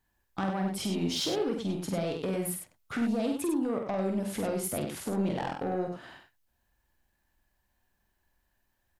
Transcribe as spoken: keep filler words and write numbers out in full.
I want to share with you today is creating your own flow state formula, or